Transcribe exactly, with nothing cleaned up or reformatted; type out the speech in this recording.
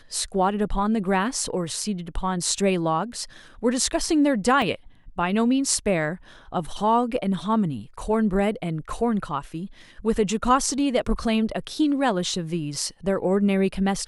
squatted upon the grass or seated upon stray logs, were discussing their diet, by no means spare, of hog and hominy, cornbread and corn coffee, with a jocosity that proclaimed a keen relish of these, their ordinary comestibles.